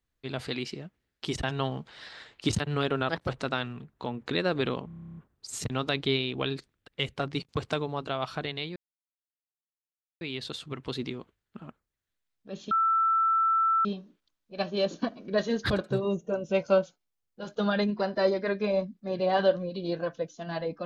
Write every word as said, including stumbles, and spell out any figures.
y la felicidad. Quizás no, quizás no era una respuesta tan concreta, pero se nota que igual estás dispuesta como a trabajar en ello y eso es súper positivo. Pues sí, sí. Gracias, gracias por tus consejos. Los tomaré en cuenta. Yo creo que me iré a dormir y reflexionaré con